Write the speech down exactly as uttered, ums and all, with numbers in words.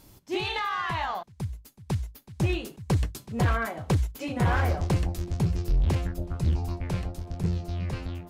Denial! Denial! Denial!